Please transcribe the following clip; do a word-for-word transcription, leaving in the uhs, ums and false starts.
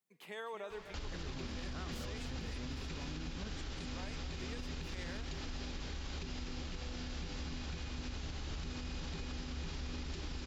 care what other people can believe in. Right? He doesn't care.